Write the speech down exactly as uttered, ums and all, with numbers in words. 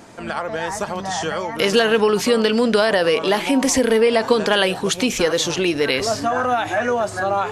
Es la revolución del mundo árabe. La gente se rebela contra la injusticia de sus líderes.